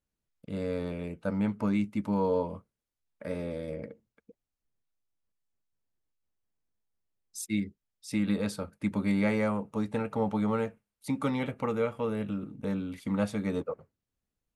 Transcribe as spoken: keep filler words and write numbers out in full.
Eh, también podéis tipo... eh, sí, sí, li- eso. Tipo que llegáis a- podéis tener como Pokémon cinco niveles por debajo del, del gimnasio que te toca.